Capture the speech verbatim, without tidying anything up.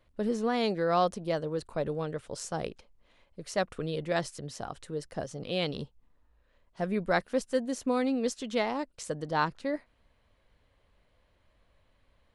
But his languor altogether was quite a wonderful sight, except when he addressed himself to his cousin Annie. "Have you breakfasted this morning, Mister Jack?" said the doctor.